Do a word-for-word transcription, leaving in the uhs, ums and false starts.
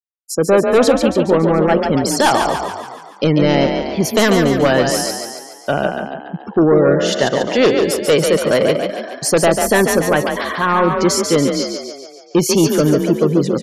So there, those are people who are more like himself in that his family was uh, poor shtetl Jews, basically. So that sense of like how distant is he from the people he's